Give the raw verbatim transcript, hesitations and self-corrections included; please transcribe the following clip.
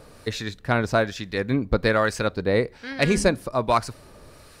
She kind of decided she didn't, but they'd already set up the date. Mm-hmm. And he sent a box of